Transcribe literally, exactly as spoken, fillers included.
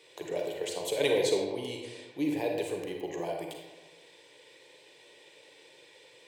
could drive the car yourself. So anyway, so we, we've had different people drive the